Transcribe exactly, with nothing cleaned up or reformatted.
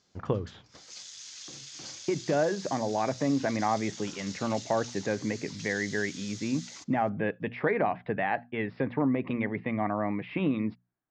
close. It does on a lot of things. I mean, obviously internal parts, it does make it very, very easy. Now, the, the trade-off to that is since we're making everything on our own machines,